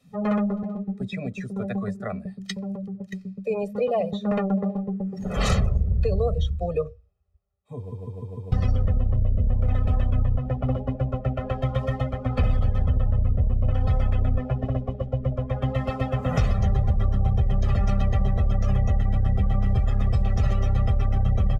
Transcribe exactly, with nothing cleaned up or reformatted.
Почему чувство такое странное? Ты не стреляешь. Ты ловишь пулю.